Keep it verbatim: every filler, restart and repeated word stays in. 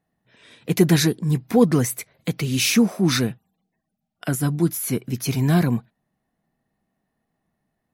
Это даже не подлость, это еще хуже. Озаботься ветеринаром